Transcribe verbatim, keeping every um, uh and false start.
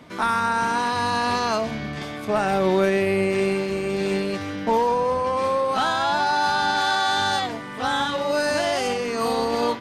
I'll fly away. Oh,